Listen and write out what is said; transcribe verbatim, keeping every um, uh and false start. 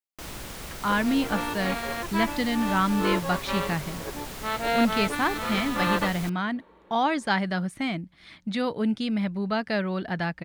Army अफसर lieutenant Ramdev Bakshi का है। उनके साथ हैं वहीदा रहमान और जाहिदा हुसैन, जो उनकी महबूबा का रोल अदा कर